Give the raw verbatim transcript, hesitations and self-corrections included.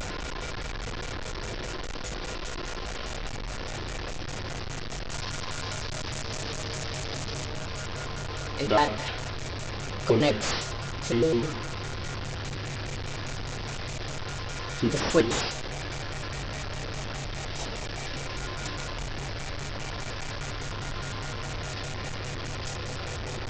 That connect below to the switch.